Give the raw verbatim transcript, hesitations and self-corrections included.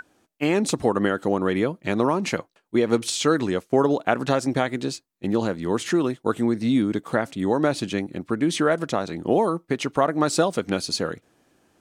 and support America One Radio and The Ron Show. We have absurdly affordable advertising packages, and you'll have yours truly working with you to craft your messaging and produce your advertising, or pitch your product myself if necessary.